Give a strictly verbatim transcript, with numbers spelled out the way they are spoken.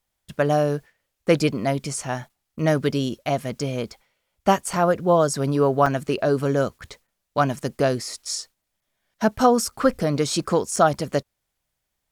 below. They didn't notice her. Nobody ever did. That's how it was when you were one of the overlooked, one of the ghosts. Her pulse quickened as she caught sight of the